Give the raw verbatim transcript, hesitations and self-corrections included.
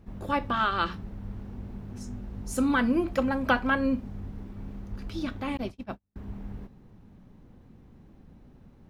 ควายป่าสมันกำลังกัดมันพี่อยากได้อะไรที่แบบ